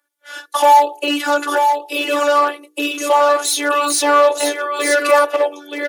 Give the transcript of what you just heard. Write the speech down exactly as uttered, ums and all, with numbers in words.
Call eight hundred, eight oh nine, eight five zero zero. Clear Capital.